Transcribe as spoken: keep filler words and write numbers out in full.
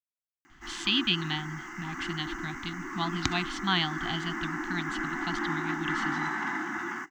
Saving men, Maxineff corrected, while his wife smiled as at the recurrence of a customary witticism.